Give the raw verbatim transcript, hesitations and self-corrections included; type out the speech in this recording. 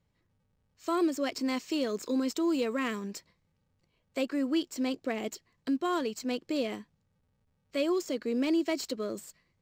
Farmers worked in their fields almost all year round. They grew wheat to make bread and barley to make beer. They also grew many vegetables,